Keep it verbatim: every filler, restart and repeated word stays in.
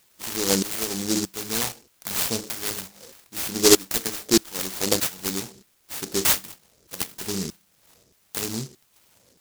toujours à légère au milieu du pôle Nord, un cinquième, ici vous avez des capacités pour aller combattre en vélo, peut-être Rémi. Rémi